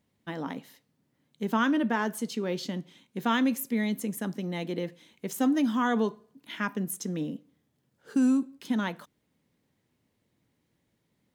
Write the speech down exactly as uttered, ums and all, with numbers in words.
my life. If I'm in a bad situation, if I'm experiencing something negative, if something horrible happens to me, who can I call?